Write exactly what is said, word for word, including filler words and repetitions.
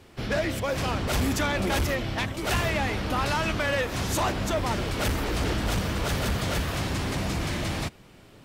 এই শয়তান বিজয়ের কাছে একটাই আই, দালাল মেরে সহ্য মারো।